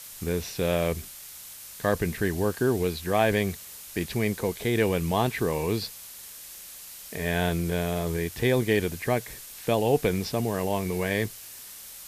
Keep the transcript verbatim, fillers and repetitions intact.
This uh, carpentry worker was driving between Cokato and Montrose, and uh, the tailgate of the truck fell open somewhere along the way,